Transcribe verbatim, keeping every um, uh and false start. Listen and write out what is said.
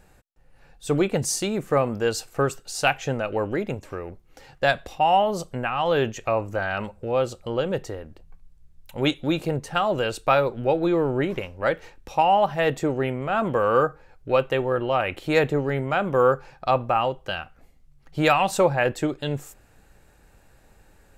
So we can see from this first section that we're reading through that Paul's knowledge of them was limited. We, we can tell this by what we were reading, right? Paul had to remember what they were like. He had to remember about them. He also had to inform